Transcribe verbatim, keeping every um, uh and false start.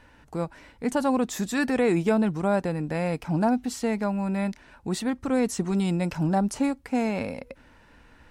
일 차적으로 주주들의 의견을 물어야 되는데 경남에프씨의 경우는 오십일 퍼센트의 지분이 있는 경남체육회